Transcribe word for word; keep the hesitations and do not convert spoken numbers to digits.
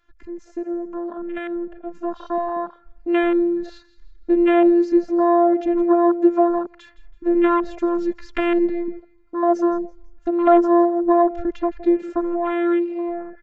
A considerable amount of the haw nose. The nose is large and well developed, the nostrils expanding, muzzle, the muzzle well protected from wiry hair.